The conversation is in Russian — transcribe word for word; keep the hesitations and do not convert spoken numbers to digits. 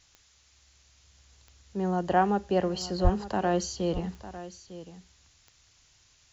мылодрама первый сезон вторая серия